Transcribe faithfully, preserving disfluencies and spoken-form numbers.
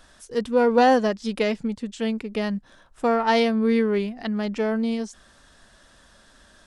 It were well that ye gave me to drink again, for I am weary, and my journey is